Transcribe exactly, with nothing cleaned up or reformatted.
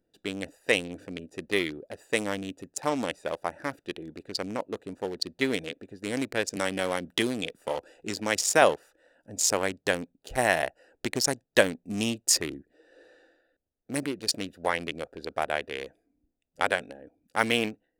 as being a thing for me to do, a thing I need to tell myself I have to do because I'm not looking forward to doing it, because the only person I know I'm doing it for is myself, and so I don't care, because I don't need to. Maybe it just needs winding up as a bad idea. I don't know. I mean,